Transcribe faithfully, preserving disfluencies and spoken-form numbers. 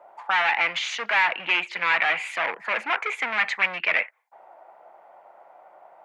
flour and sugar, yeast and iodized salt. So it's not dissimilar to when you get it